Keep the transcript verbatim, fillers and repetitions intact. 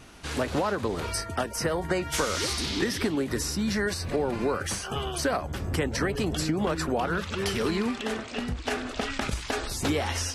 like water balloons, until they burst. This can lead to seizures or worse. So, can drinking too much water kill you? Yes.